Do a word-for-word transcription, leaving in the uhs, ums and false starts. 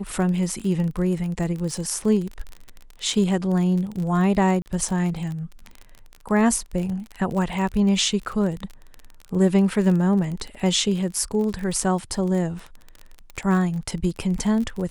from his even breathing that he was asleep, she had lain wide-eyed beside him, grasping at what happiness she could, living for the moment as she had schooled herself to live, trying to be content with